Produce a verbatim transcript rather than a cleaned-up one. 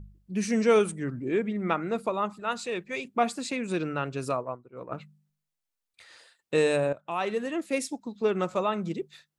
düşünce özgürlüğü bilmem ne falan filan şey yapıyor. İlk başta şey üzerinden cezalandırıyorlar. Ee, ailelerin Facebook gruplarına falan girip